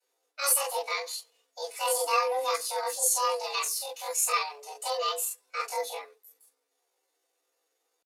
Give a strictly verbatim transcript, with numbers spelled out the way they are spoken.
À cette époque, il présida l'ouverture officielle de la succursale de Tenex à Tokyo.